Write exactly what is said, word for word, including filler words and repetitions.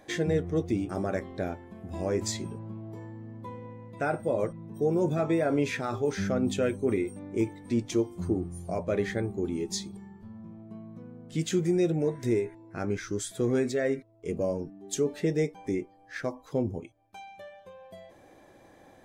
অ্যাকশনের প্রতি আমার একটা ভয় ছিল। তারপর কোনোভাবে আমি সাহস সঞ্চয় করে একটি চক্ষু অপারেশন করিয়েছি। কিছুদিনের মধ্যে আমি সুস্থ হয়ে যাই এবং চোখে দেখতে সক্ষম হই।